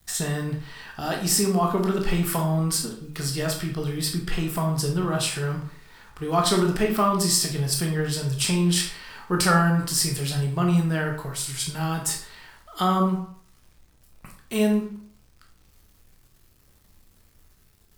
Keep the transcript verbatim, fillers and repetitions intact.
and uh, you see him walk over to the payphones, because yes, people, there used to be payphones in the restroom, but he walks over to the payphones, he's sticking his fingers in the change return to see if there's any money in there. Of course there's not. Um, and